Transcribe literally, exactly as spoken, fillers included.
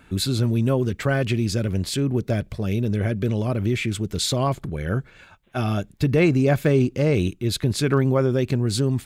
And we know the tragedies that have ensued with that plane, and there had been a lot of issues with the software. Uh, today, the F A A is considering whether they can resume